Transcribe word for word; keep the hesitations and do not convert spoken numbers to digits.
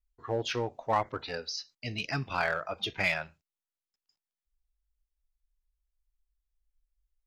agricultural cooperatives in the Empire of Japan.